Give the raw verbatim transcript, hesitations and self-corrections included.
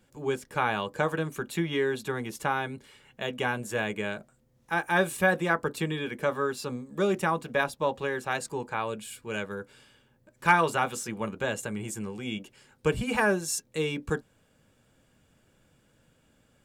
with Kyle. Covered him for two years during his time at Gonzaga. I- I've had the opportunity to cover some really talented basketball players, high school, college, whatever. Kyle's obviously one of the best. I mean, he's in the league. But he has a